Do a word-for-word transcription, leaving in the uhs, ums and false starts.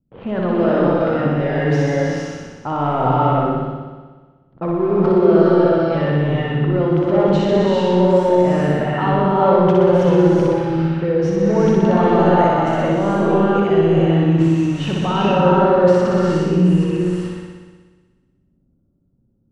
cantaloupe, and there's um, arugula, and, and grilled vegetables, and olive drizzles. There's mortadella and salami, and then ciabatta burgers,